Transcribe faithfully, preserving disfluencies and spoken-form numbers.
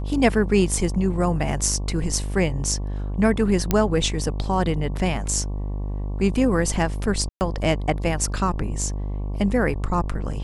He never reads his new romance to his friends, nor do his well-wishers applaud in advance. Reviewers have first looked at advance copies, and very properly.